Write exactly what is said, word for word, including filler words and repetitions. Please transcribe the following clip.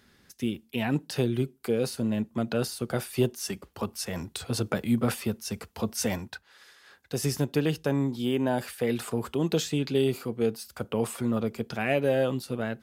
die Erntelücke, so nennt man das, sogar vierzig Prozent, also bei über vierzig Prozent. Das ist natürlich dann je nach Feldfrucht unterschiedlich, ob jetzt Kartoffeln oder Getreide und so weiter.